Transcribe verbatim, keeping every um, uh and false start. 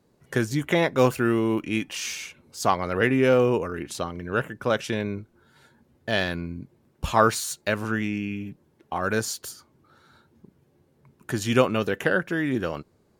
because you can't go through each song on the radio or each song in your record collection and parse every artist because you don't know their character, you don't